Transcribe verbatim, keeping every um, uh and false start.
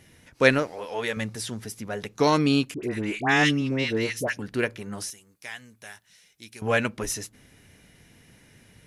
Bueno, obviamente es un festival de cómic, de anime, de esta cultura que nos encanta y que bueno, pues es